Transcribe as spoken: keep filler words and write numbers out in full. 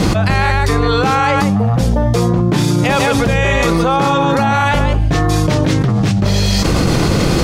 acting like everything was alright.